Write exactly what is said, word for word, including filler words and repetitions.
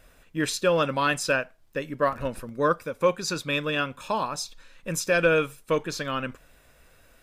You're still in a mindset that you brought home from work that focuses mainly on cost instead of focusing on improvement.